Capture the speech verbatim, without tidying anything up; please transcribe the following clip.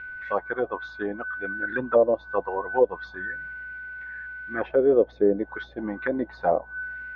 Sakri ḍebsiyen iqedmen l'Indulance tadɣurbud ḍebsiyen, maca d iḍebsiyen ikussimen kan i yesεa.